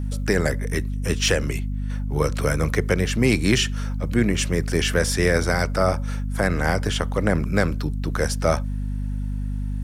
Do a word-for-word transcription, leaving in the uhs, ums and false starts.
tényleg egy, egy semmi volt tulajdonképpen, és mégis a bűnismétlés veszélye ezáltal fennállt, és akkor nem, nem tudtuk ezt a